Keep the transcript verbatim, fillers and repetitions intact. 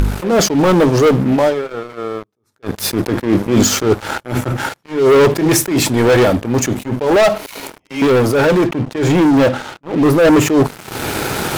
Наш у мене вже має, так сказати, такий більш оптимістичний варіант, тому що купола і взагалі тут тяжіння, ну, ми знаємо, що